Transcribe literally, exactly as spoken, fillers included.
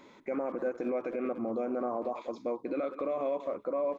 الجامعه بدات اللي هو اتجنب موضوع ان انا اقعد احفظ بقى وكده، لا القراءه وف... القراءه